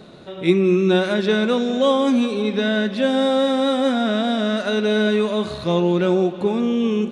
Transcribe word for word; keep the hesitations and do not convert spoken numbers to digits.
إن أجل الله إذا جاء لا يؤخر لو كنت